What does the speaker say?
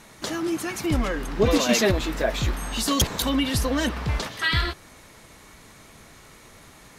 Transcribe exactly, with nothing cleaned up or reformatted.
Tell me, text me, Amber. What well, did she like, say when she texted you? She still told me just to limp.